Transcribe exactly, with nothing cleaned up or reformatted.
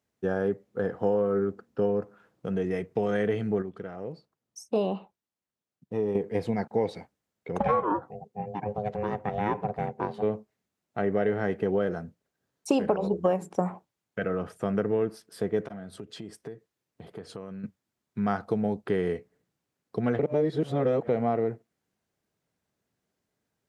ya hay eh, Hulk, Thor, donde ya hay poderes involucrados, Sí. eh, es una cosa. Que, ok, un poquito más de pelea porque de paso hay varios ahí que vuelan. Sí, por Pero, supuesto. pero los Thunderbolts, sé que también su chiste es que son más como que, como el predecesor de Marvel.